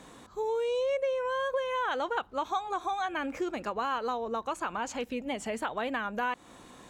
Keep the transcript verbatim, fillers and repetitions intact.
หุยดีมากเลยอะแล้วแบบเราห้องเราห้องอันนั้นคือเหมือนกับว่าเราเราก็สามารถใช้ฟิตเนสใช้สระว่ายน้ำได้